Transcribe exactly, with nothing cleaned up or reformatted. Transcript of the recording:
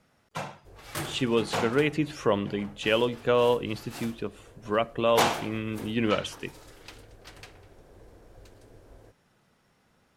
She was graduated from the Geological Institute of Wrocław University.